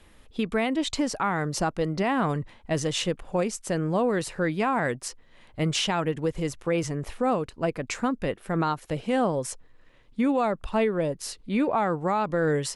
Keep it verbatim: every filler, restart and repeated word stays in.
He brandished his arms up and down as a ship hoists and lowers her yards, and shouted with his brazen throat like a trumpet from off the hills, "You are pirates! You are robbers!